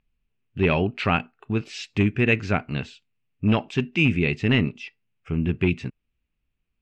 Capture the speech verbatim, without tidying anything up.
the old track with stupid exactness, not to deviate an inch from the beaten.